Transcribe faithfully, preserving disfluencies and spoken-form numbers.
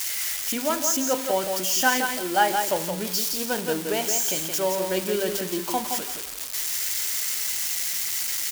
He wants Singapore to shine a light from which even the West can draw regulatory comfort.